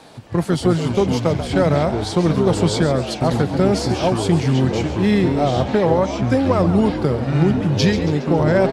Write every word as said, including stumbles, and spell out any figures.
Professores de todo o estado do Ceará, sobretudo associados à FETANSE, ao Sindiúti e à A P O, tem uma luta muito digna e correta